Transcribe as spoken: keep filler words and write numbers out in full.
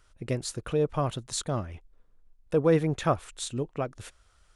against the clear part of the sky. Their waving tufts looked like the